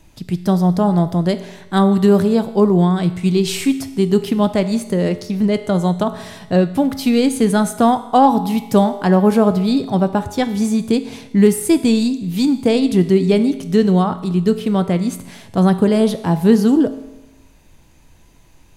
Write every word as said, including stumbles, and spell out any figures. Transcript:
Et puis de temps en temps, on entendait un ou deux rires au loin, et puis les chutes des documentalistes qui venaient de temps en temps euh, ponctuer ces instants hors du temps. Alors aujourd'hui, on va partir visiter le C D I Vintage de Yannick Denoy. Il est documentaliste dans un collège à Vesoul.